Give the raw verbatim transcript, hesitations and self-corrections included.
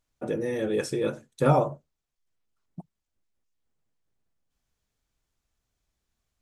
a tener y así. ¿Has escuchado?